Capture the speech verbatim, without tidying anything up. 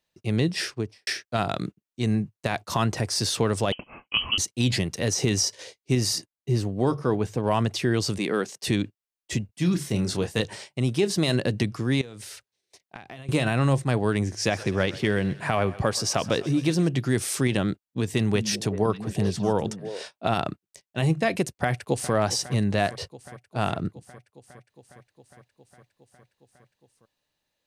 image, which um, in that context is sort of like his agent, as his his his worker with the raw materials of the earth to to do things with it. And he gives man a degree of, and again, I don't know if my wording is exactly right here and how I would parse this out, but he gives him a degree of freedom within which to work within his world. Um, and I think that gets practical for us in that um,